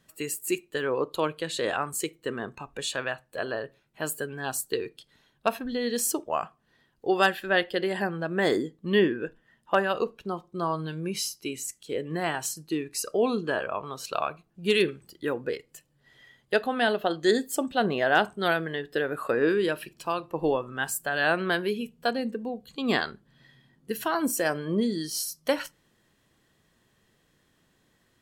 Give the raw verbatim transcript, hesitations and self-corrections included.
faktiskt sitter och torkar sig i ansiktet med en pappersservett eller helst en näsduk. Varför blir det så? Och varför verkar det hända mig nu? Har jag uppnått någon mystisk näsduksålder av något slag? Grymt jobbigt. Jag kom i alla fall dit som planerat, några minuter över sju. Jag fick tag på hovmästaren, men vi hittade inte bokningen. Det fanns en Nystedt.